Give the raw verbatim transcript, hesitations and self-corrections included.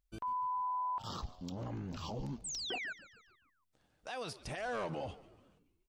That was terrible.